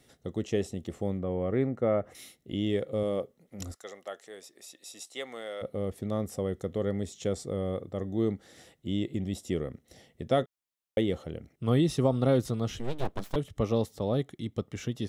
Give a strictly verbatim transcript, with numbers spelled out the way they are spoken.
как участники фондового рынка и, скажем так, системы финансовой, в которой мы сейчас торгуем и инвестируем. Итак, поехали. Но если вам нравятся наши видео, поставьте, пожалуйста, лайк и подпишитесь